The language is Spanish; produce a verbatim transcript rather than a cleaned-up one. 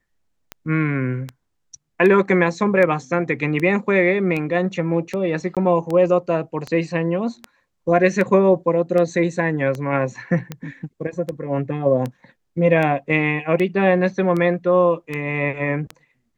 Mm, algo que me asombre bastante, que ni bien juegue, me enganche mucho y así como jugué Dota por seis años, jugar ese juego por otros seis años más. Por eso te preguntaba. Mira, eh, ahorita en este momento, eh,